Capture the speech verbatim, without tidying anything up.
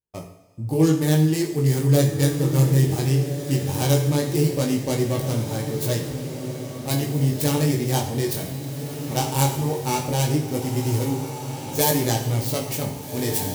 गोल्डम्यानले उनीहरूलाई व्यक्त गर्दै भने कि भारतमा केही पनि परिवर्तन भएको छैन अनि उनी चाँडै रिहा हुनेछन् र आफ्नो आपराधिक गतिविधिहरू जारी राख्न सक्षम हुनेछन्।